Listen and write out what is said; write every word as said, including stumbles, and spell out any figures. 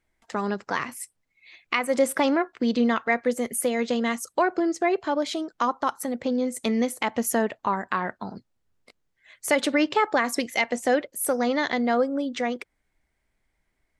Throne of Glass. As a disclaimer, we do not represent Sarah J. Maas or Bloomsbury Publishing. All thoughts and opinions in this episode are our own. So to recap last week's episode, Celaena unknowingly drank